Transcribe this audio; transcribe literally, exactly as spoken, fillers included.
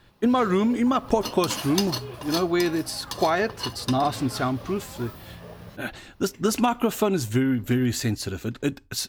In my room, in my podcast room, you know, where it's quiet, it's nice and soundproof. Uh, this this microphone is very, very sensitive. It, it, it's,